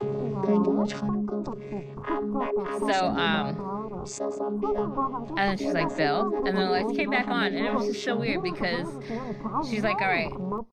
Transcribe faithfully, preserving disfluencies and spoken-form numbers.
So, um, and then she's like, Bill? And then the lights came back on, and it was just so weird because she's like, all right,